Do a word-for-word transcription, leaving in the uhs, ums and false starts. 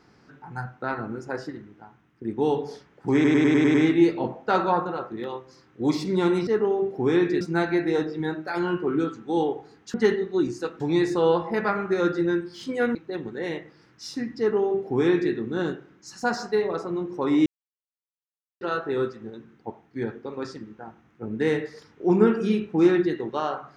않았다는 사실입니다. 그리고 고엘이 없다고 하더라도요, 오십 년이 실제로 고엘제 지나게 되어지면 땅을 돌려주고 제도도 있어 동에서 해방되어지는 희년이기 때문에 실제로 고엘제도는 사사시대에 와서는 거의 되어지는 법규였던 것입니다. 그런데 오늘 이 고엘제도가